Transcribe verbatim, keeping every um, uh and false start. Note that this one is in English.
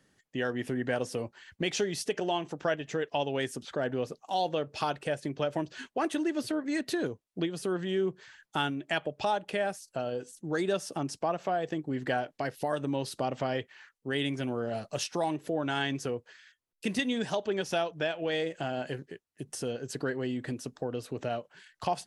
the R B three battle. So make sure you stick along for Pride Detroit all the way. Subscribe to us on all the podcasting platforms. Why don't you leave us a review too? Leave us a review on Apple Podcasts. Uh, rate us on Spotify. I think we've got by far the most Spotify ratings, and we're a, a strong four nine. So continue helping us out that way. Uh, it, it's a it's a great way you can support us without cost